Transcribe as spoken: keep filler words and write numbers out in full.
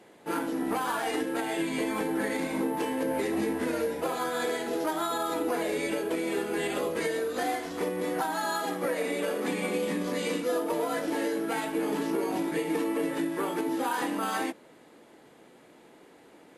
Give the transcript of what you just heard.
Not to fly as bad you would agree. If you could find some way to be a little bit less afraid of me, you see the voices that control me from inside my